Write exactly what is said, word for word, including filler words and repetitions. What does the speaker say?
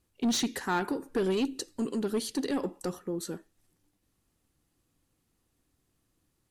In Chicago berät und unterrichtet er Obdachlose.